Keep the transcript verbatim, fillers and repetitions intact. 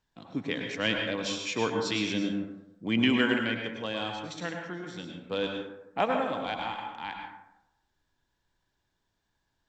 Oh, who cares, right? That was shortened season. We knew we were going to make the playoffs. We started cruising, but I don't know. I, I,